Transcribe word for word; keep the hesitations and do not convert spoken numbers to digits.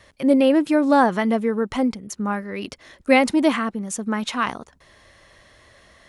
In the name of your love and of your repentance, Marguerite, grant me the happiness of my child."